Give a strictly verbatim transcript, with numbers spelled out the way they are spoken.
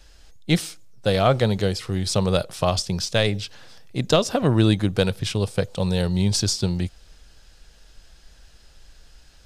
If they are going to go through some of that fasting stage, it does have a really good beneficial effect on their immune system.